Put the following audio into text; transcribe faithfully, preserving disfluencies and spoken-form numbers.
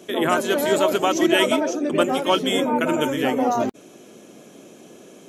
यहाँ से जब सीओ साहब से बात हो जाएगी तो बंद की कॉल भी खत्म कर दी जाएगी।